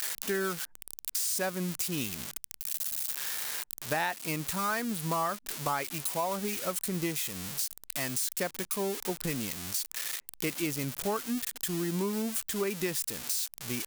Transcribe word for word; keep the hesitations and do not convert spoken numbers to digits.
Chapter seventeen. That in times marked by equality of conditions and skeptical opinions, it is important to remove to a distance the